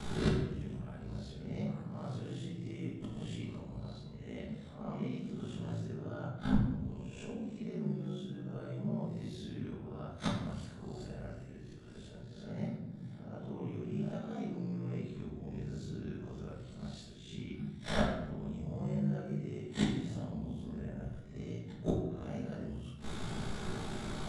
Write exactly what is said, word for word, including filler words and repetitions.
いうのがありますよね。まあ、それを知ってほしいと思いますので、まあ、メリットとしましては、小規で運用する場合も手数料が低く抑えられているという形なんですよね。あと、より高い運用益を目指すことができましたし、あと、日本円だけで資産を持つのではなくて、外貨で持つ